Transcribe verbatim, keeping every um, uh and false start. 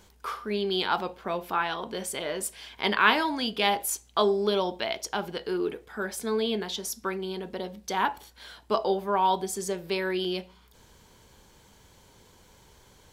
creamy of a profile this is, and I only get a little bit of the oud personally, and that's just bringing in a bit of depth, but overall this is a very